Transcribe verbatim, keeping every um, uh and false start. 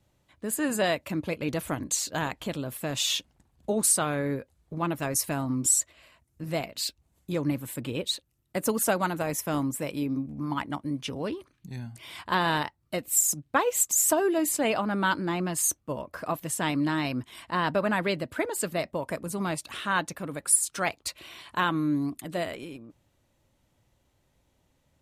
This is a completely different uh, kettle of fish. Also one of those films that you'll never forget. It's also one of those films that you might not enjoy. Yeah. Uh, it's based so loosely on a Martin Amis book of the same name. Uh, but when I read the premise of that book, it was almost hard to kind of extract um, the...